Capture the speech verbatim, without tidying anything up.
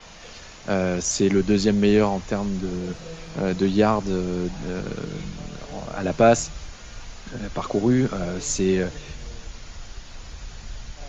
Euh, c'est le deuxième meilleur en termes de, euh, de yards euh, de, à la passe euh, parcouru. Euh, c'est